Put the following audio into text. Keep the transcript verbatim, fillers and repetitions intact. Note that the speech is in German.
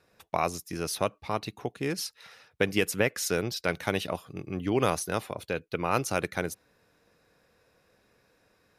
Basis dieser Third-Party-Cookies. Wenn die jetzt weg sind, dann kann ich auch einen Jonas, ne, auf der Demand-Seite kann jetzt